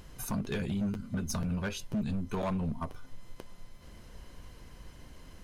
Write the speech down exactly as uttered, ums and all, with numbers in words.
fand er ihn mit seinen Rechten in Dornum ab.